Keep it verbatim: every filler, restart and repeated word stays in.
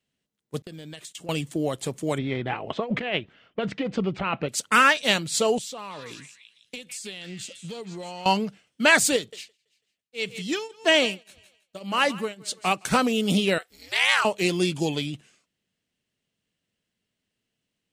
within the next twenty-four to forty-eight hours. Okay, let's get to the topics. I am so sorry. It sends the wrong message. If you think the migrants are coming here now illegally,